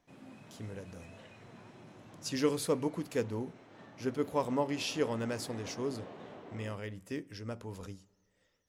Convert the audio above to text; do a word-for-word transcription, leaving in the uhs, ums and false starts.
qui me la donne. Si je reçois beaucoup de cadeaux, je peux croire m'enrichir en amassant des choses, mais en réalité, je m'appauvris.